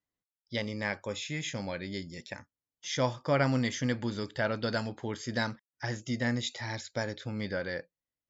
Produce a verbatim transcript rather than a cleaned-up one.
یعنی نقاشی شماره یکم. شاهکارم و نشون بزرگترا دادم و پرسیدم از دیدنش ترس براتون میداره؟